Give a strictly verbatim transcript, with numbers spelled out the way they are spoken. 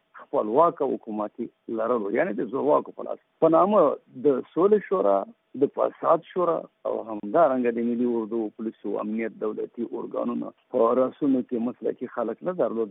خپلواک حکومتي لرلو، یعنی د زورواکو په لاس په نامه د سولې شورا، د فساد شورا او همدارنګه د ملي اردو، پولیسو، امنیت، دولتي ارګانونو په راسونو کې مسلکي خلک نه درلود.